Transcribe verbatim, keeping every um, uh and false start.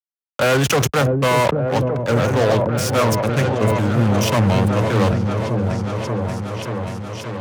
Vi ska också berätta att en rad svenska tecknare och sammanfattade